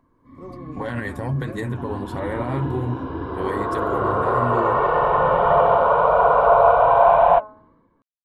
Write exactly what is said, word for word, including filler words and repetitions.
Bueno, y estamos pendientes para cuando salga el álbum. Yo ahí te lo voy mandando.